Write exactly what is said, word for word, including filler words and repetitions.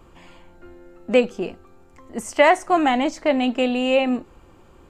देखिए, स्ट्रेस को मैनेज करने के लिए